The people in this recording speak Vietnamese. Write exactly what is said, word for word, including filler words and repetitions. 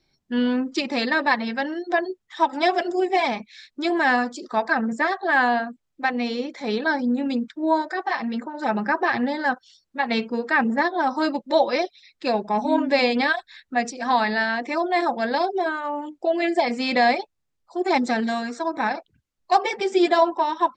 Ừm, chị thấy là bạn ấy vẫn vẫn học nhá, vẫn vui vẻ, nhưng mà chị có cảm giác là bạn ấy thấy là hình như mình thua các bạn, mình không giỏi bằng các bạn, nên là bạn ấy cứ cảm giác là hơi bực bội ấy. Kiểu có hôm Ừ. về nhá, mà chị hỏi là thế hôm nay học ở lớp mà cô Nguyên dạy gì đấy, không thèm trả lời, xong rồi bảo ấy, có biết cái gì đâu, có học